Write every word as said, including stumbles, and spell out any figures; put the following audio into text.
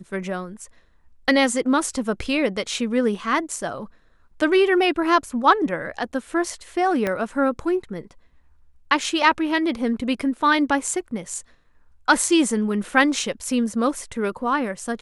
for Jones, and as it must have appeared that she really had so, the reader may perhaps wonder at the first failure of her appointment, as she apprehended him to be confined by sickness, a season when friendship seems most to require such